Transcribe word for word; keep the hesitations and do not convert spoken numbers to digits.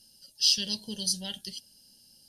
szeroko rozwartych